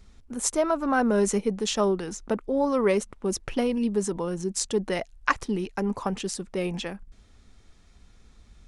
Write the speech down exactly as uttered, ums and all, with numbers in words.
The stem of a mimosa hid the shoulders, but all the rest was plainly visible as it stood there, utterly unconscious of danger.